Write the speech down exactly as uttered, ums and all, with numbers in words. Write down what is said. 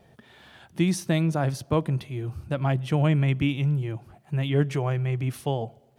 These things I have spoken to you, that my joy may be in you, and that your joy may be full.